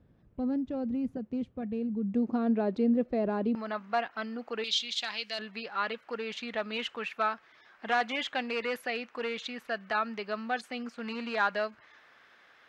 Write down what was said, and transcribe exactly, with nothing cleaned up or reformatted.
Pawan Chaudhary, Satish Patel, Guddu Khan, Rajendra Ferrari, Munawwar, Annu Qureshi, Shahid Alvi, Arif Qureshi, Ramesh Kushwaha, Rajesh कंडेरे, Saeed Qureshi, Saddam, Digambar Singh, Sunil Yadav,